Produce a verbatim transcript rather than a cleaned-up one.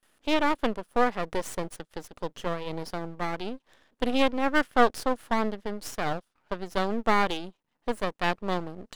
He had often before had this sense of physical joy in his own body, but he had never felt so fond of himself, of his own body, as at that moment.